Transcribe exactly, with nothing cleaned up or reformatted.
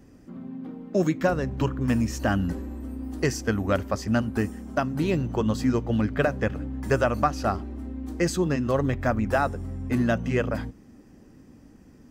Ubicada en Turkmenistán, este lugar fascinante, también conocido como el cráter de Darvaza, es una enorme cavidad en la Tierra